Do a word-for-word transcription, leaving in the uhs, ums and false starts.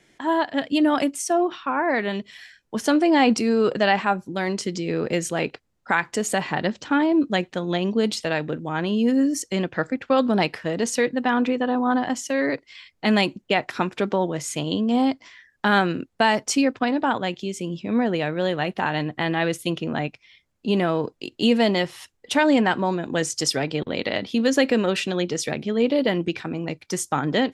Uh, you know, it's so hard. And well, something I do that I have learned to do is like practice ahead of time, like the language that I would want to use in a perfect world when I could assert the boundary that I want to assert and like get comfortable with saying it. Um, but to your point about like using humorly, I really like that. And and I was thinking like, you know, even if Charlie in that moment was dysregulated, he was like emotionally dysregulated and becoming like despondent